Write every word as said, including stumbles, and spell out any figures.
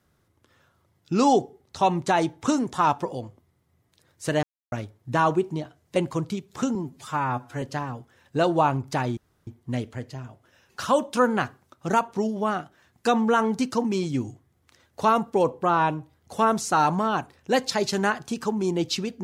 ลูกทอมใจพึ่งพาพระองค์แสดงอะไรดาวิดเนี่ยเป็นคนที่พึ่งพาพระเจ้าและวางใจในพระเจ้าเขาตระหนักรับรู้ว่ากำลังที่เขามีอยู่ความโปรดปรานความสามารถและชัยชนะที่เขามีในชีวิต